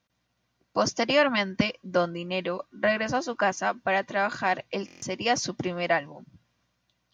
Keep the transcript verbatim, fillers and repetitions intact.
Posteriormente, Don Dinero regresó a su casa para trabajar el que sería su primer álbum.